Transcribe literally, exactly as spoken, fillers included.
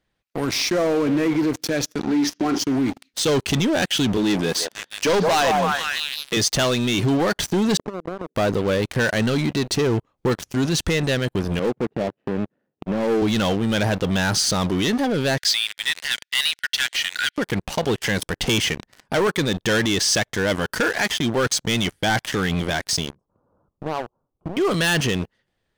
or show a negative test at least once a week. So can you actually believe this? Joe Biden is telling me, who worked through this pandemic, by the way, Kurt, I know you did too, worked through this pandemic with no protection, no, you know, we might have had the masks on, but we didn't have a vaccine, we didn't have any protection. I work in public transportation. I work in the dirtiest sector ever. Kurt actually works manufacturing vaccine. Now, can you imagine